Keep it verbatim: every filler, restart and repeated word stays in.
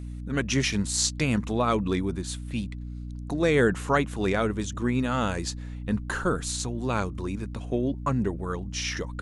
The magician stamped loudly with his feet, glared frightfully out of his green eyes, and cursed so loudly that the whole underworld shook.